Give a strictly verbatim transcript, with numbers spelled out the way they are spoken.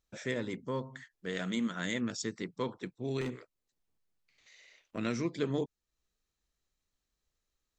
fait à l'époque, Béhamim Haem, à cette époque de Pourim, on ajoute le mot